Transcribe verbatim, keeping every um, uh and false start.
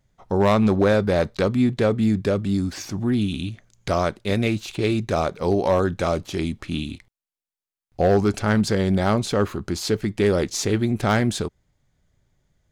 or on the web at w w w dot three dot n h k dot o r dot j p. All the times I announce are for Pacific Daylight Saving Time, so